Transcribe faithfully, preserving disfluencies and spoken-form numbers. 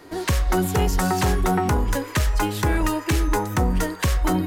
我最想见的路人，其实我并不否认，我